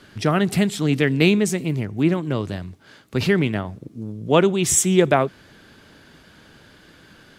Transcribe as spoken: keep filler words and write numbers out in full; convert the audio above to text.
John intentionally, their name isn't in here. We don't know them. But hear me now. What do we see about